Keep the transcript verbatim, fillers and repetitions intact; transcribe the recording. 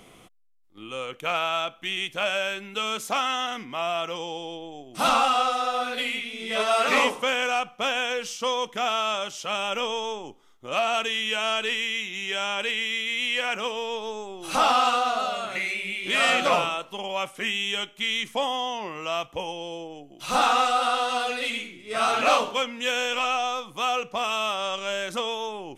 Le capitaine de Saint-Malo, Ali, qui fait la pêche au cachalot. Ali, Ali, Ali, allo. Il a trois filles qui font la peau. Ali, allo. La première avale par réseau.